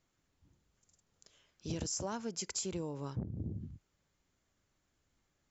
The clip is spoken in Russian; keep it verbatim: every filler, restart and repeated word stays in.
ярослава дегтярева